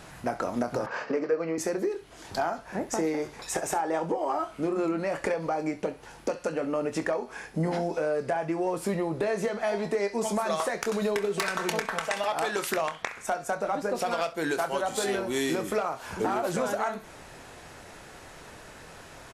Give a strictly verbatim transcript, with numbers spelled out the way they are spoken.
d'accord d'accord léegi da nga ñuy servir ah. c'est ça, ça a l'air bon ah. nuru na lu neex crème baa ngi toj toj tojol noonu ci kaw ñu daal di woo suñu deuxième invité Ousmane Seck mu ñëw rejoindre ñu. ça me rappelle le flan. ça ça te rappelle ça me rappelle le flan. ça te rappelle le flan ah juste